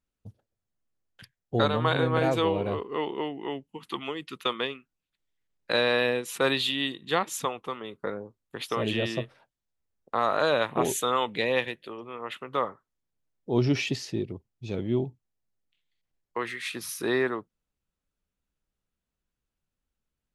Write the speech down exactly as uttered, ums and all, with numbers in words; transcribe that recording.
Pô, Cara, não vou mas, lembrar mas eu, agora. eu, eu, eu curto muito também é, séries de, de ação também, cara. Questão Série de ação. de ah, é, O, ação, guerra e tudo, eu acho muito da hora. o Justiceiro, já viu? O Justiceiro,